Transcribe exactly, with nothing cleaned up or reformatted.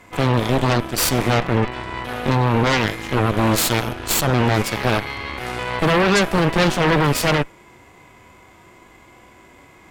thing that you'd like to see happen in your life over these uh, summer months ahead. You know, we're here at the Intentional Living Center